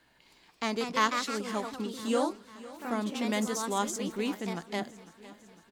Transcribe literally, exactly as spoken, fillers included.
And it actually helped me heal from tremendous loss and grief in my, uh,